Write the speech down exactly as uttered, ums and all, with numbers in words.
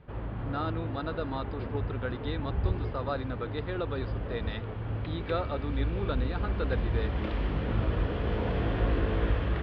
ನಾನು ಮನದ ಮಾತು ಶ್ರೋತೃಗಳಿಗೆ ಮತ್ತೊಂದು ಸವಾಲಿನ ಬಗ್ಗೆ ಹೇಳಬಯಸುತ್ತೇನೆ. ಈಗ ಅದು ನಿರ್ಮೂಲನೆಯ ಹಂತದಲ್ಲಿದೆ.